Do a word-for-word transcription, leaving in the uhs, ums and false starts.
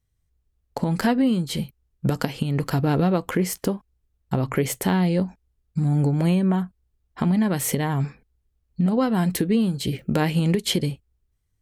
konka bingi bakahinduka baba abakristo, abakristaayo, mungu mwema hamwe n'abasiraamu. N'obwo abantu bingi bahindukire